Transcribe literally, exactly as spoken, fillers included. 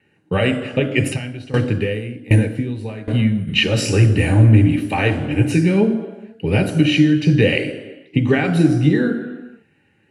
right? Like it's time to start the day and it feels like you just laid down maybe five minutes ago. Well, that's Bashir today. He grabs his gear